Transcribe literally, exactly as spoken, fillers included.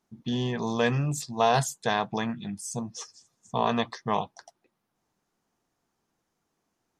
be Lynn's last dabbling in symphonic rock.